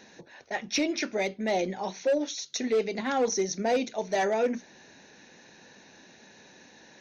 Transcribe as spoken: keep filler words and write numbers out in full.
that gingerbread men are forced to live in houses made of their own